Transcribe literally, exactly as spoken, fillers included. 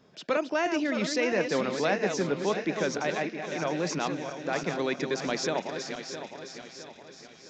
But I'm glad to hear you say that, though, and I'm glad that's in the book because I, I you know, listen, I'm, I can relate to this myself.